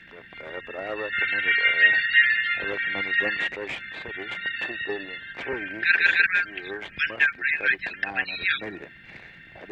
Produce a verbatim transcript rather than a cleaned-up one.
But, uh, but I recommended uh, I recommended demonstration cities from two billion three for six years, and mustard cut it to nine hundred million.